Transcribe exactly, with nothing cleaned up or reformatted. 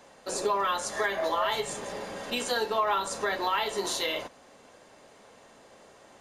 Let's go around spread lies. He's gonna go around spread lies and shit.